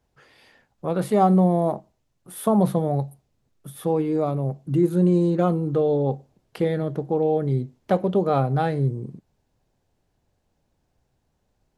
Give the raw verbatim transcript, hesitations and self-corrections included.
私、あの、そもそもそういうあのディズニーランド系のところに行ったことがないん